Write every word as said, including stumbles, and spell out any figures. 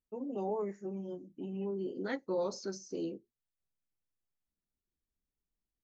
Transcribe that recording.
um nojo, um, um negócio assim.